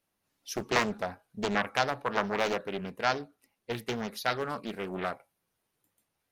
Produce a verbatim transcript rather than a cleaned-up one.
Su planta, demarcada por la muralla perimetral, es de un hexágono irregular.